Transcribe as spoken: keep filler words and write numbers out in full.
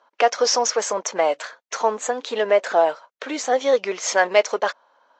quatre cent soixante mètres, trente-cinq kilomètres heure, plus un virgule cinq mètres par